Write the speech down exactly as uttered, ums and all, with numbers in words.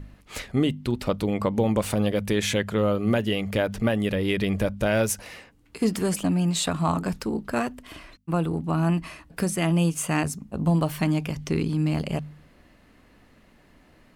Mit tudhatunk a bombafenyegetésekről, megyénket mennyire érintette ez? Üdvözlöm én is a hallgatókat. Valóban közel négyszáz bombafenyegető e-mail ért